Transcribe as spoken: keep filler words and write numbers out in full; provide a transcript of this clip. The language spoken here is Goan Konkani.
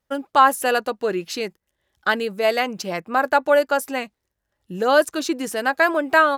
म्हूण पास जाला तो परिक्षेंत, आनी वेल्यान झेत मारता पळय कसलें. लज कशी दिसना काय म्हणटा हांव.